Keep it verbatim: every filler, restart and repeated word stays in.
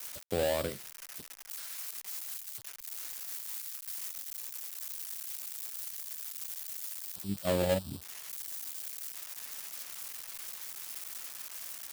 fuori.